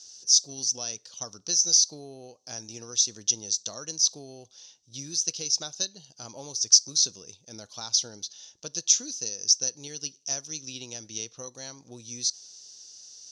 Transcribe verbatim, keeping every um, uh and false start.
schools like Harvard Business School and the University of Virginia's Darden School use the case method um, almost exclusively in their classrooms. But the truth is that nearly every leading M B A program will use